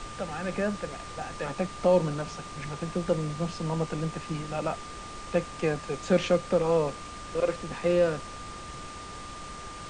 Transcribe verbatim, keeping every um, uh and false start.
انت معانا كده انت لا انت محتاج تطور من نفسك، مش محتاج تفضل من نفس النمط اللي انت فيه، لا لا محتاج تسيرش اكتر. اه تغير افتتاحيه